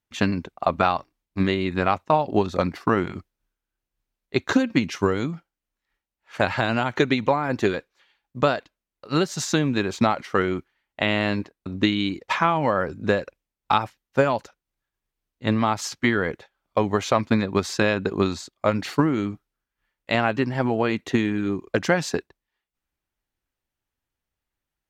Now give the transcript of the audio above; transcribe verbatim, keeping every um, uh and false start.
mentioned about me that I thought was untrue. It could be true, and I could be blind to it. But let's assume that it's not true, and the power that I felt in my spirit over something that was said that was untrue, and I didn't have a way to address it.